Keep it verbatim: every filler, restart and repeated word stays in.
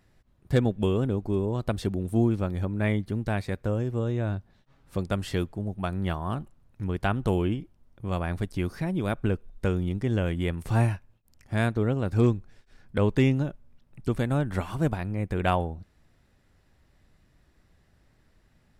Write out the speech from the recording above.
Thêm một bữa nữa của tâm sự buồn vui, và ngày hôm nay chúng ta sẽ tới với uh, phần tâm sự của một bạn nhỏ mười tám tuổi, và bạn phải chịu khá nhiều áp lực từ những cái lời gièm pha. Ha, tôi rất là thương. Đầu tiên á, tôi phải nói rõ với bạn ngay từ đầu.